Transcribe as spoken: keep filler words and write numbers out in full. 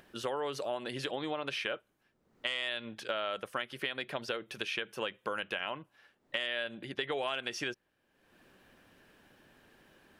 Zoro's on the, he's the only one on the ship, and uh, the Frankie family comes out to the ship to like burn it down, and he, they go on and they see this